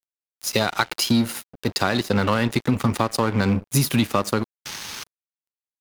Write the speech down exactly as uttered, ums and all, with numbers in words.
sehr aktiv beteiligt an der Neuentwicklung von Fahrzeugen, dann siehst du die Fahrzeuge